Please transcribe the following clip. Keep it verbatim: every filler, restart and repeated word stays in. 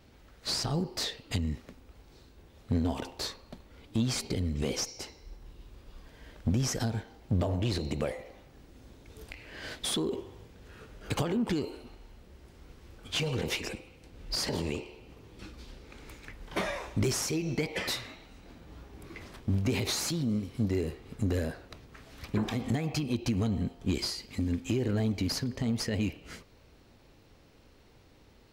South and north, east and west, these are boundaries of the world. So, according to geographical survey, they said that they have seen in the, in the in nineteen eighty-one, yes, in the year ninety, sometimes I